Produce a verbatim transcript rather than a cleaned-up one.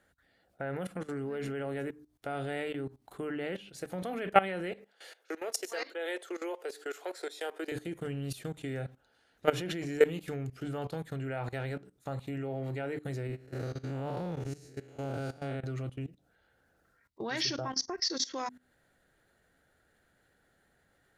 Ouais, moi, je pense que je, ouais, je vais le regarder pareil au collège. Ça fait longtemps que j'ai pas regardé. Je me demande si ça me Ouais. plairait toujours parce que je crois que c'est aussi un peu décrit comme une émission qui est. euh, Enfin, je sais que j'ai des amis qui ont plus de vingt ans qui ont dû la regarder, enfin, qui l'auront regardé quand ils avaient euh, euh, d'aujourd'hui. Je Ouais, sais je pas. pense pas que ce soit